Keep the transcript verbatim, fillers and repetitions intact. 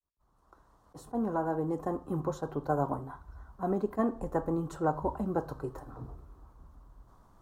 Espainola da benetan inposatuta dagoena, Amerikan eta penintsulako hainbat tokitan.